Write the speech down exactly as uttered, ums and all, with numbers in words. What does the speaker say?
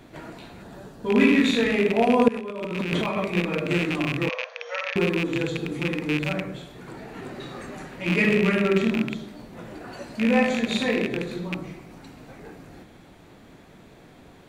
But we could say all the oil that they're talking about getting on drugs, everybody was just inflating their tires and getting regular tunes. You'd actually save just as much.